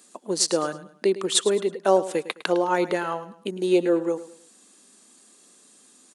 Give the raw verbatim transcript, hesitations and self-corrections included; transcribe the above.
was done, they persuaded Elphick to lie down in the inner room.